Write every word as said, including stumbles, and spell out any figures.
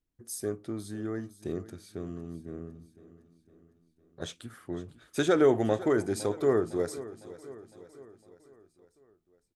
oitocentos e oitenta, se eu não me engano. Acho que foi. Você já leu alguma coisa desse autor, do S?